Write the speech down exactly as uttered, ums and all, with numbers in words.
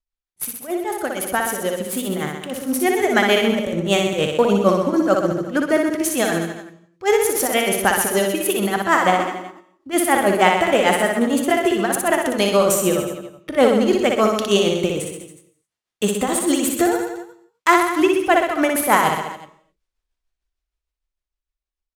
Si cuentas con espacio de oficina que funcione de manera independiente o en conjunto con tu club de nutrición, puedes usar el espacio de oficina para desarrollar tareas administrativas para tu negocio, reunirte con clientes. ¿Estás listo? Haz clic para comenzar.